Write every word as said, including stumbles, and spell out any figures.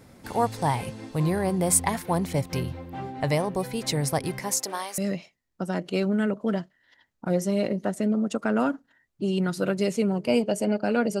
or play when you're in this F one fifty. Available features let you customize. O sea, que es una locura. A veces está haciendo mucho calor y nosotros decimos, ok, está haciendo calor, eso